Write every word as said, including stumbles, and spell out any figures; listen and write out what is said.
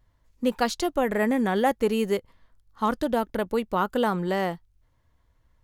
நீ கஷ்டப்படுறன்னு நல்லா தெரியுது, ஆர்த்தோ டாக்டர போய் பாக்கலாம்ல.